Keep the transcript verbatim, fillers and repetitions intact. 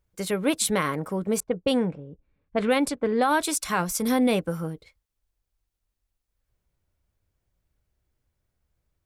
that a rich man called Mister Bingley had rented the largest house in her neighbourhood.